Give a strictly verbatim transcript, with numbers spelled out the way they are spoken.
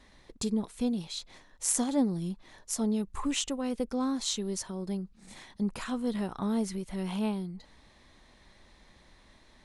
did not finish. Suddenly, Sonia pushed away the glass she was holding and covered her eyes with her hand.